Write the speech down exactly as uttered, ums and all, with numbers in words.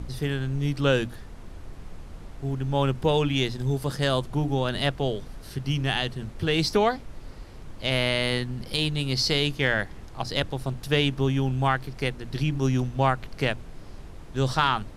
Ze vinden het niet leuk. Hoe de monopolie is en hoeveel geld Google en Apple verdienen uit hun Play Store. En één ding is zeker, als Apple van twee biljoen market cap naar drie biljoen market cap wil gaan,